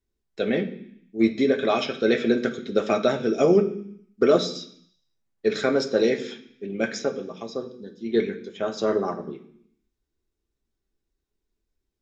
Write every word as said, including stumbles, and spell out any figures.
تمام، ويدي لك ال عشرة آلاف اللي انت كنت دفعتها في الاول بلس ال خمسة آلاف المكسب اللي حصل نتيجه لارتفاع سعر العربيه.